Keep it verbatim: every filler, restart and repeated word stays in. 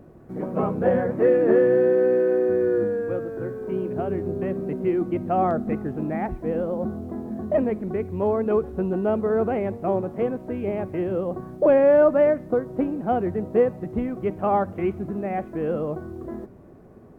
From their hill. Well, the thirteen fifty-two guitar pickers in Nashville, and they can pick more notes than the number of ants on a Tennessee anthill. Well, there's thirteen fifty-two guitar cases in Nashville.